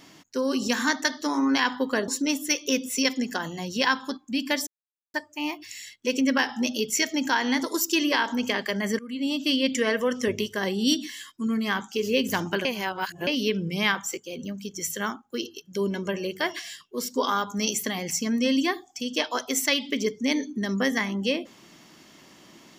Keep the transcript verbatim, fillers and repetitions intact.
तो यहाँ तक तो उन्होंने आपको कर, उसमें से एच सी एफ निकालना है, ये आप खुद भी कर सकते हैं। लेकिन जब आपने एच सी एफ निकालना है तो उसके लिए आपने क्या करना है, ज़रूरी नहीं है कि ये ट्वेल्व और थर्टी का ही उन्होंने आपके लिए एग्जांपल है। ये मैं आपसे कह रही हूँ कि जिस तरह कोई दो नंबर लेकर उसको आपने इस तरह एलसीएम ले लिया, ठीक है, और इस साइड पे जितने नंबर्स आएंगे